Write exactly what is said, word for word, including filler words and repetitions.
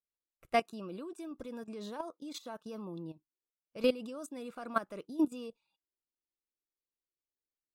К таким людям принадлежал и Шакьямуни, религиозный реформатор Индии